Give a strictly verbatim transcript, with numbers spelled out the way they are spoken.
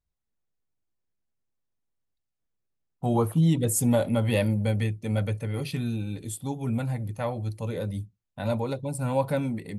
هو فيه، بس ما ما بيعم- ما, بيت ما بيتبعوش الاسلوب والمنهج بتاعه بالطريقه دي. يعني انا بقول لك مثلا هو كان